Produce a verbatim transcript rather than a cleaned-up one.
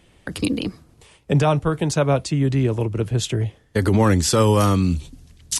our community. And Don Perkins, how about T U D, a little bit of history? Yeah, good morning. So um,